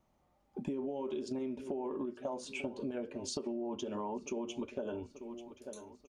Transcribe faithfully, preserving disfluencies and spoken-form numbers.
The award is named for recalcitrant American Civil War General George McClellan. George McClellan.